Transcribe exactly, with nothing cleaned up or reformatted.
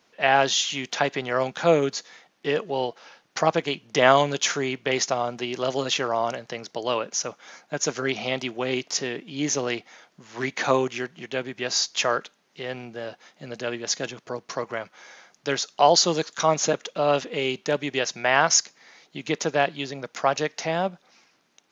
as you type in your own codes, it will propagate down the tree based on the level that you're on and things below it. So that's a very handy way to easily recode your, your W B S chart in the in the W B S Schedule Pro program. There's also the concept of a W B S mask. You get to that using the project tab.